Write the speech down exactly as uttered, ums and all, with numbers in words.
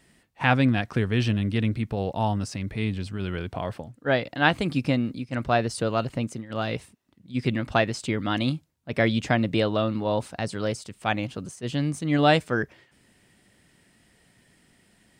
having that clear vision and getting people all on the same page is really, really powerful. Right. And I think you can you can apply this to a lot of things in your life. You can apply this to your money. Like, are you trying to be a lone wolf as it relates to financial decisions in your life? Or